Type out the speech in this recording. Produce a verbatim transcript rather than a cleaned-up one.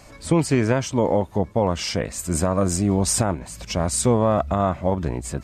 Sunce je izašlo oko pola šest, zalazi u osamnaest časova, a obdanica